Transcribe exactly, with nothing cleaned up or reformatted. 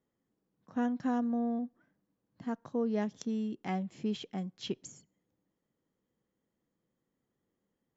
Guacamole Takoyaki and Fish and Chips